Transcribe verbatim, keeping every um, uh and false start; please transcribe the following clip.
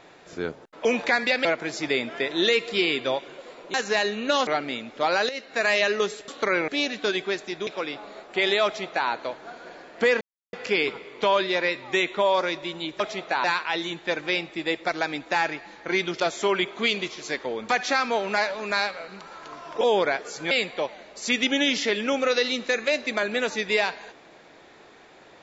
Sì. Un cambiamento, Presidente. Le chiedo, in base al nostro regolamento, alla lettera e allo spirito di questi due articoli che le ho citato, perché togliere decoro e dignità agli interventi dei parlamentari riducendo a soli quindici secondi? Facciamo una... una... Ora, signor Presidente, si diminuisce il numero degli interventi, ma almeno si dia